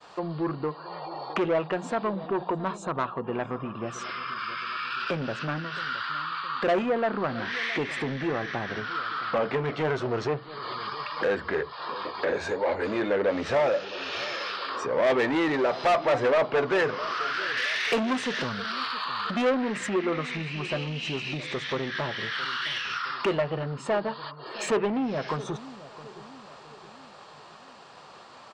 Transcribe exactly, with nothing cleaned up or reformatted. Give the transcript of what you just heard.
un burdo que le alcanzaba un poco más abajo de las rodillas. En las manos traía la ruana que extendió al padre. ¿Para qué me quiere su merced? Es que se va a venir la granizada. Se va a venir y la papa se va a perder. El mocetón vio en el cielo los mismos anuncios vistos por el padre, que la granizada se venía con sus